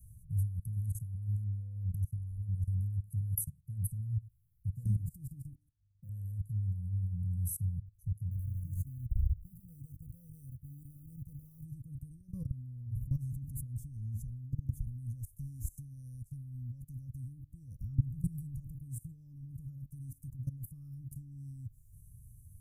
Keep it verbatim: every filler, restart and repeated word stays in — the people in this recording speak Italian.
Esatto, lei c'ha Around the World, c'ha, vabbè, c'ha diversi pezzi, pezzi, no? E quello, Sì, sì, sì. eh, come no, come no, bellissimo, suo capolavoro. Fortissimi. Poi come hai detto te è vero, quelli veramente bravi di quel periodo erano quasi tutti francesi, c'erano loro, c'erano i Justice, c'erano un botto di altri gruppi e hanno proprio inventato quel suono molto caratteristico, bello funky,